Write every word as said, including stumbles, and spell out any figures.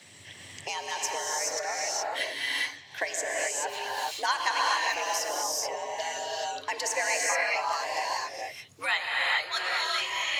And that's where I started. Crazy enough. Not having that personal. I'm just very hard about that. Right.